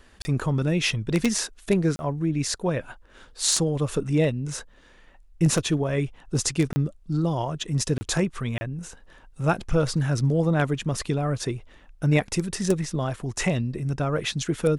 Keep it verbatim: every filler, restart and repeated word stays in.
in combination. But if his fingers are really square, sawed off at the ends in such a way as to give them large instead of tapering ends, that person has more than average muscularity, and the activities of his life will tend in the directions referred